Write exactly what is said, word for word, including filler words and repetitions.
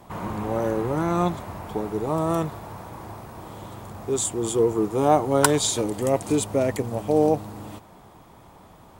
Wire around, plug it on. This was over that way, so drop this back in the hole.